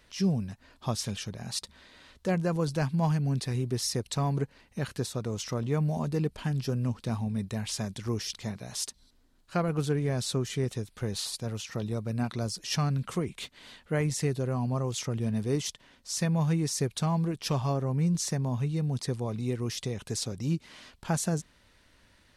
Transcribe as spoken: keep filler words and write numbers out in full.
جون حاصل شده است. در دوازده ماه منتهی به سپتامبر اقتصاد استرالیا معادل پنج و نه دهم درصد رشد کرده است. خبرگزاری اسوسییتد پرس در استرالیا به نقل از شان کریک رئیس اداره آمار استرالیا نوشت سه ماهه سپتامبر چهارمین سه ماهه متوالی رشد اقتصادی پس از